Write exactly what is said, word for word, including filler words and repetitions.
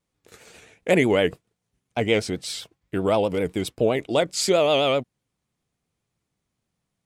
Anyway, I guess it's irrelevant at this point. Let's uh,